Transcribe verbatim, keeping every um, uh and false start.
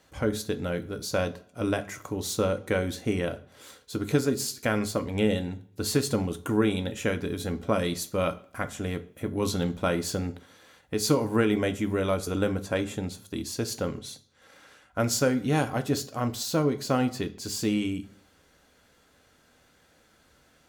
post-it note that said electrical cert goes here. So because they scanned something in, the system was green, it showed that it was in place, but actually it, it wasn't in place. And it sort of really made you realize the limitations of these systems. And so, yeah, I just, I'm so excited to see